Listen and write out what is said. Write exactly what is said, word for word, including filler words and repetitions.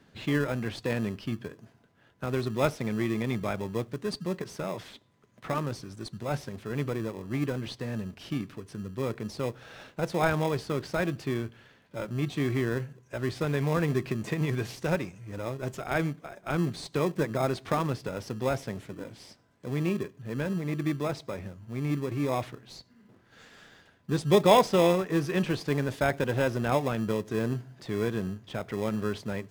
hear, understand, and keep it. Now, there's a blessing in reading any Bible book, but this book itself promises this blessing for anybody that will read, understand, and keep what's in the book. And so that's why I'm always so excited to uh, meet you here every Sunday morning to continue this study. You know, that's I'm I'm stoked that God has promised us a blessing for this, and we need it. Amen. We need to be blessed by Him. We need what He offers. This book also is interesting in the fact that it has an outline built in to it in chapter one, verse nineteen.